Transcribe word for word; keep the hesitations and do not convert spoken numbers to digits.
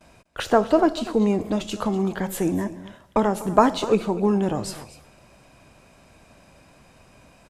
kształtować ich umiejętności komunikacyjne oraz dbać o ich ogólny rozwój.